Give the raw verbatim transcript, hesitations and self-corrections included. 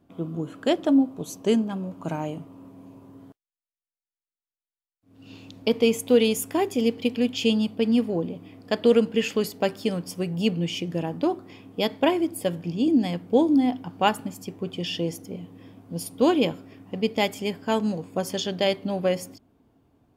любовь к этому пустынному краю. Это история искателей приключений по неволе, которым пришлось покинуть свой гибнущий городок и отправиться в длинное, полное опасности путешествие. В историях обитателей холмов вас ожидает новая встреча.